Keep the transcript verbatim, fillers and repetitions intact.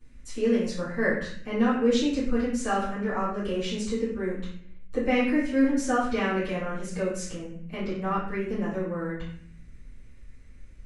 His feelings were hurt, and not wishing to put himself under obligations to the brute, the banker threw himself down again on his goatskin, and did not breathe another word.